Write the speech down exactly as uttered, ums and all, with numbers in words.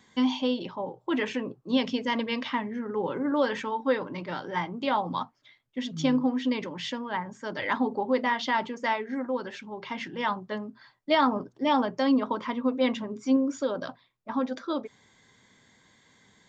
天黑以后，或者是你你也可以在那边看日落，日落的时候会有那个蓝调嘛，就是天嗯。空是那种深蓝色的，然后国会大厦就在日落的时候开始亮灯，亮亮了灯以后，它就会变成金色的，然后就特别